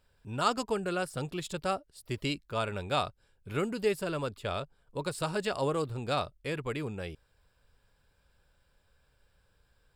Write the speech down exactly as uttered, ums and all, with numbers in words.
నాగకొండల సంక్లిష్టత, స్థితి కారణంగా రెండు దేశాల మధ్య ఒక సహజ అవరోధంగా ఏర్పడి ఉన్నాయి.